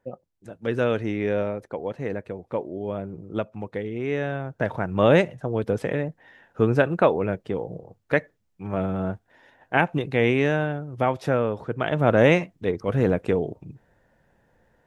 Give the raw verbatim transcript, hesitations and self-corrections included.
Dạ. Dạ, bây giờ thì ờ, cậu có thể là kiểu cậu ờ, lập một cái ờ, tài khoản mới ấy, xong rồi tớ sẽ hướng dẫn cậu là kiểu cách mà áp những cái ờ, voucher khuyến mãi vào đấy để có thể là kiểu